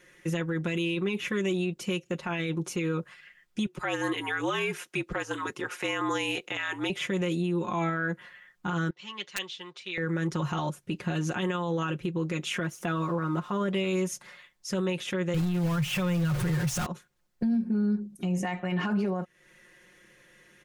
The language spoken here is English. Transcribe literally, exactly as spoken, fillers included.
everybody, make sure that you take the time to be present in your life, be present with your family, and make sure that you are um, paying attention to your mental health, because I know a lot of people get stressed out around the holidays. So make sure that you are showing up for yourself. Mm-hmm. Exactly. And hug your love.